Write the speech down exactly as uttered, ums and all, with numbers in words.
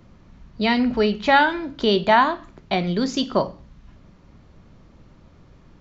Yan Hui Chang Kay Das and Lucy Koh